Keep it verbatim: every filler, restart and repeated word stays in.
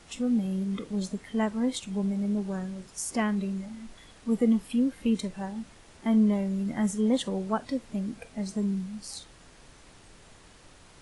She remained was the cleverest woman in the world, standing there, within a few feet of her, and knowing as little what to think as the meanest.